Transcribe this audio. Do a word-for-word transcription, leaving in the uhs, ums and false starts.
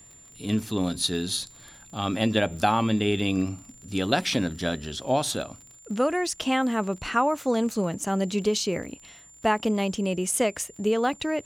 influences um, ended up dominating the election of judges also. Voters can have a powerful influence on the judiciary. Back in nineteen eighty-six, the electorate